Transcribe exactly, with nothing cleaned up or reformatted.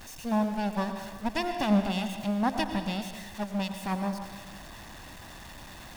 Sloan Weaver, within ten days in Madhya Pradesh, has made farmers